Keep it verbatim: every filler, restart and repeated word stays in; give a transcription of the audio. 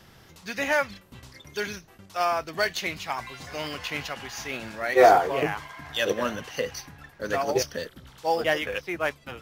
Do they have? There's uh the red chain chomp, which is the only chain chomp we've seen, right? Yeah, so yeah, yeah. The one in the pit, or the no. Glyph's pit. Well, yeah, you can see like the